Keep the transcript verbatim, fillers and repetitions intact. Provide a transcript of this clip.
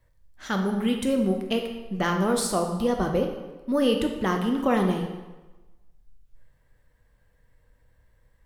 সামগ্ৰীটোৱে মোক এক ডাঙৰ শ্বক দিয়া বাবে মই এইটো প্লাগ ইন কৰা নাই।